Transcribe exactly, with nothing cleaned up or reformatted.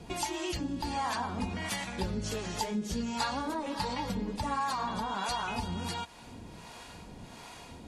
情调，用钱真情买不到。